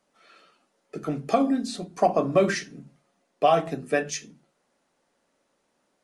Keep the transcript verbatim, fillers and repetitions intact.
The components of proper motion by convention.